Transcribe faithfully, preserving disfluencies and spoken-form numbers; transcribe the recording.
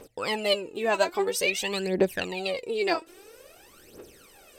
and then you have that conversation and they're defending it, you know.